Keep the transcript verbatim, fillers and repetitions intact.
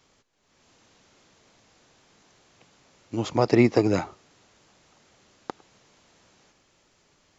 ну смотри тогда